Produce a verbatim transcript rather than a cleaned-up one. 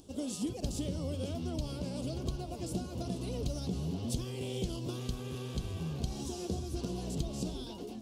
Because you gotta share with everyone else. You're the motherfucking star, but it is right. Tiny on my